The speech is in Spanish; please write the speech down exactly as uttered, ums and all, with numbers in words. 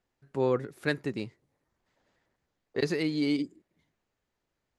por frente a ti. Ese, y,